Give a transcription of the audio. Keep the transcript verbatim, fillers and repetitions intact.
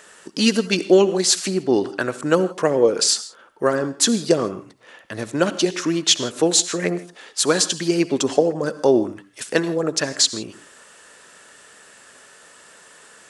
Either be always feeble and of no prowess, or I am too young and have not yet reached my full strength so as to be able to hold my own if anyone attacks me.